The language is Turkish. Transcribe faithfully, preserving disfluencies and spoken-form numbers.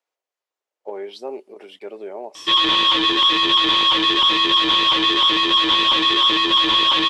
O yüzden rüzgarı duyamaz.